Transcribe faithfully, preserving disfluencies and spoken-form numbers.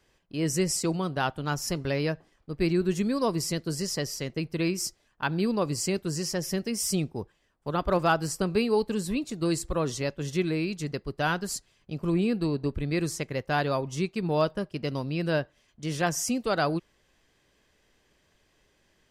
e exerceu mandato na Assembleia no período de mil novecentos e sessenta e três a mil novecentos e sessenta e cinco. Foram aprovados também outros vinte e dois projetos de lei de deputados, incluindo o do primeiro secretário Aldique Mota, que denomina de Jacinto Araújo